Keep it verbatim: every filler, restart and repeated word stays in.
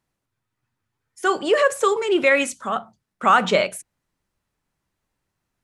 So you have so many various pro- projects.